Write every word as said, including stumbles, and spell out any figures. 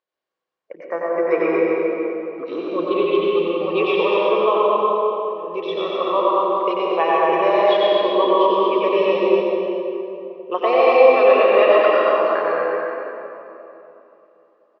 الترتيب بقيت مدير بقيت مدير شؤون الطلاب، مدير شؤون الطلاب مسكت بعد كده شؤون الطلاب وشؤون إدارية، لغاية ما بقيت بقى أخصائي.